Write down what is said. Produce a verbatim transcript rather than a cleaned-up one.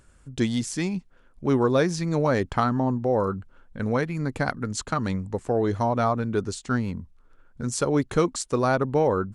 Do ye see? We were lazing away time on board, and waiting the captain's coming before we hauled out into the stream. And so we coaxed the lad aboard,